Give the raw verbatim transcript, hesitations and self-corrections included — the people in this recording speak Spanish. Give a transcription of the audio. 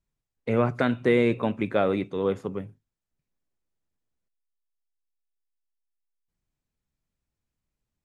Es bastante complicado y todo eso, pues.